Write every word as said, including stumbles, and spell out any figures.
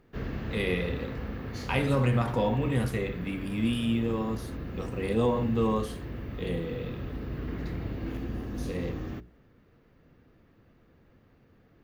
Eh, hay nombres más comunes, no sé, divididos, los redondos, eh, no sé,